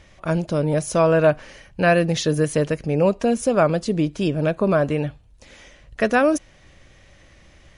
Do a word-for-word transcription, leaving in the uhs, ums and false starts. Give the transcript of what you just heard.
Antonija Solera. Narednih šezdesetak minuta sa vama će biti Ivana Komadina. Katalonski